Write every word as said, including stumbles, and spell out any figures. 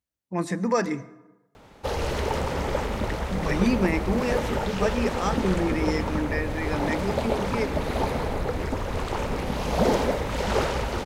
कौन, सिद्धू बाजी? वही मैं कहूँ यार, सिद्धू बाजी आ क्यों नहीं रही है एक मिनट एंट्री करने, क्योंकि उनकी